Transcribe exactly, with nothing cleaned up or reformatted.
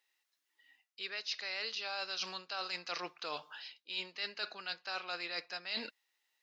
I veig que ell ja ha desmuntat l'interruptor i intenta connectar-la directament